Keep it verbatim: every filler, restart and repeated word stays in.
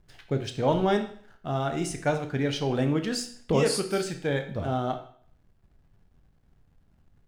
което ще е онлайн а, и се казва Career Show Languages. Тоест... И ако търсите да. а,